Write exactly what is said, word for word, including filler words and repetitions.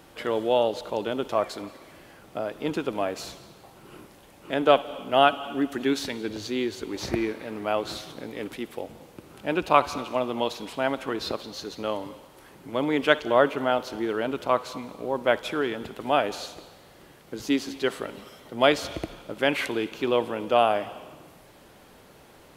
bacterial walls called endotoxin uh, into the mice, end up not reproducing the disease that we see in the mouse and in people. Endotoxin is one of the most inflammatory substances known. And when we inject large amounts of either endotoxin or bacteria into the mice, the disease is different. The mice eventually keel over and die,